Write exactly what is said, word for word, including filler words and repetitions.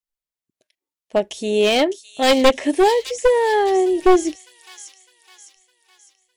Bakayım. Ay ne kadar güzel gözüküyor.